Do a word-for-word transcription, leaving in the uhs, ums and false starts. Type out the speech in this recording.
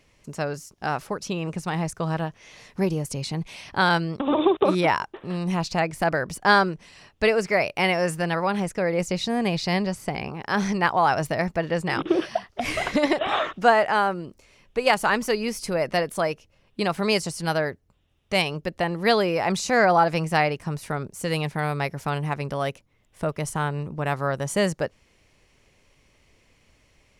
since I was uh, fourteen, because my high school had a radio station. Um, yeah, hashtag suburbs. Um, but it was great. And it was the number one high school radio station in the nation, just saying. Uh, not while I was there, but it is now. but, um, but yeah, so I'm so used to it that it's like, you know, for me, it's just another thing. But then really, I'm sure a lot of anxiety comes from sitting in front of a microphone and having to like focus on whatever this is. But